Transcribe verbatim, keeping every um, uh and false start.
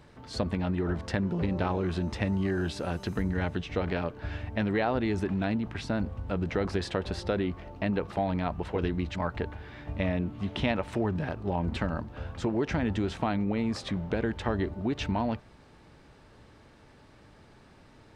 something on the order of ten billion dollars in ten years uh, to bring your average drug out. And the reality is that ninety percent of the drugs they start to study end up falling out before they reach market. And you can't afford that long term. So what we're trying to do is find ways to better target which molecule